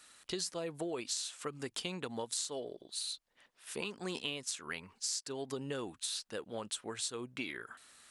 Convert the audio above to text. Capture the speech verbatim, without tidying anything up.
'Tis thy voice from the kingdom of souls, faintly answering still the notes that once were so dear.